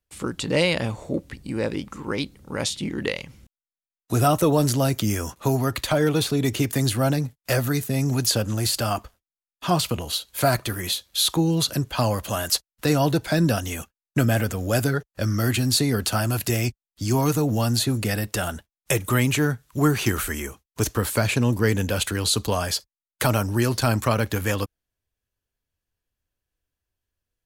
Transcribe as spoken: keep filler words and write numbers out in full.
for today. I hope you have a great rest of your day. Without the ones like you, who work tirelessly to keep things running, everything would suddenly stop. Hospitals, factories, schools, and power plants, they all depend on you. No matter the weather, emergency, or time of day, you're the ones who get it done. At Grainger, we're here for you with professional-grade industrial supplies. Count on real-time product availability.